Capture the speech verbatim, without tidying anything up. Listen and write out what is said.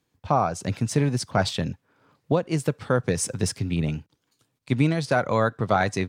Pause and consider this question. What is the purpose of this convening? Conveners dot org provides a